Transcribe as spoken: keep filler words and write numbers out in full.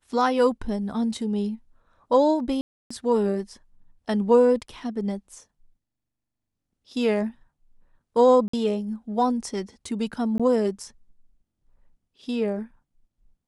fly open unto me, all being's words and word cabinets. Here, all being wanted to become words. Here,